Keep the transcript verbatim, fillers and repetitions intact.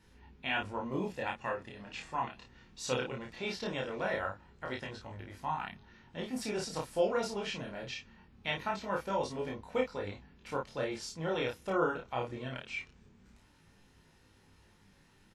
and remove that part of the image from it, so that when we paste in the other layer, everything's going to be fine. Now you can see this is a full resolution image, and contour fill is moving quickly to replace nearly a third of the image.